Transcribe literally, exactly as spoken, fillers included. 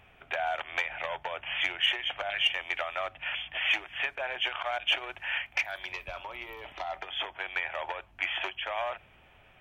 در مهرآباد سی و شش و شمیرانات سی و سه درجه خواهد شد. کمین دمای فردا صبح مهرآباد بیست و چهار،